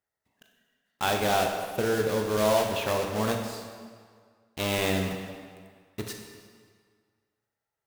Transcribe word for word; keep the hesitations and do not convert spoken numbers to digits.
I got third overall, the Charlotte Hornets, and it's